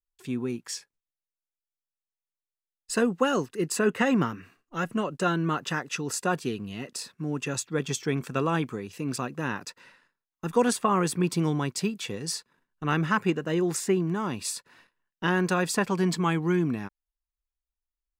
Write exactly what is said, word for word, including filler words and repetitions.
few weeks. So, well, it's okay, Mum. I've not done much actual studying yet, more just registering for the library, things like that. I've got as far as meeting all my teachers, and I'm happy that they all seem nice. And I've settled into my room now.